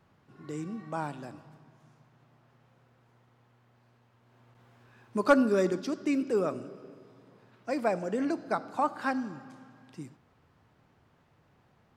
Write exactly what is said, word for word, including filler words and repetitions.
đến ba lần. Một con người được Chúa tin tưởng, ấy vậy mà đến lúc gặp khó khăn thì